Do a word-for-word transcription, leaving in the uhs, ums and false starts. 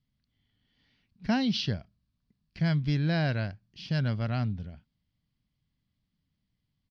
Kanske kan vi lära känna varandra.